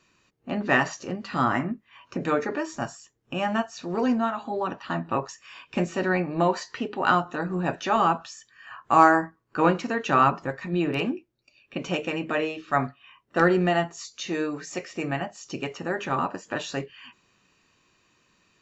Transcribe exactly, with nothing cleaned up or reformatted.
invest in time to build your business. And that's really not a whole lot of time, folks, considering most people out there who have jobs are going to their job, they're commuting. It can take anybody from thirty minutes to sixty minutes to get to their job, especially